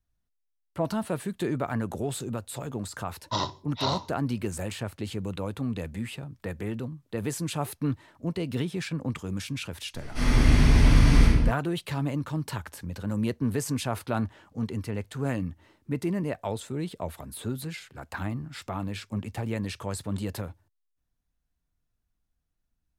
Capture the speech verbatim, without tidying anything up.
Plantin verfügte über eine große Überzeugungskraft und glaubte an die gesellschaftliche Bedeutung der Bücher, der Bildung, der Wissenschaften und der griechischen und römischen Schriftsteller. Dadurch kam er in Kontakt mit renommierten Wissenschaftlern und Intellektuellen, mit denen er ausführlich auf Französisch, Latein, Spanisch und Italienisch korrespondierte.